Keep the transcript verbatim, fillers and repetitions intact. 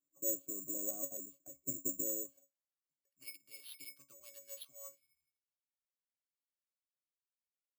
closer blowout. I just I think the Bills they they escape with the win in this one.